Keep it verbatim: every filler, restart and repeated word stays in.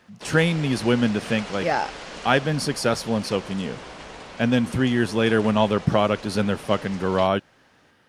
train these women to think like, yeah. I've been successful and so can you. And then three years later when all their product is in their fucking garage,